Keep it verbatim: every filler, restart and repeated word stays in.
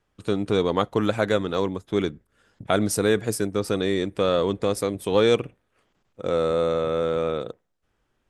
قلت ان انت يبقى معاك كل حاجه من اول ما تتولد، الحياه المثاليه، بحيث انت مثلا ايه، انت وانت مثلا صغير، آه